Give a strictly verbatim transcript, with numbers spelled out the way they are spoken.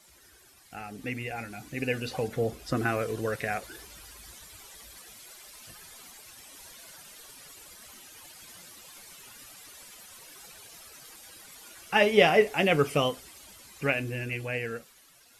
Um, maybe, I don't know, maybe they were just hopeful somehow it would work out. I, yeah, I, I never felt threatened in any way or